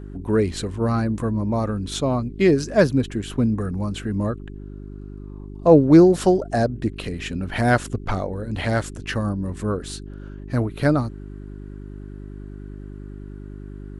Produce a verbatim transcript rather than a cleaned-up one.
grace of rhyme from a modern song is, as Mister Swinburne once remarked, a willful abdication of half the power and half the charm of verse, and we cannot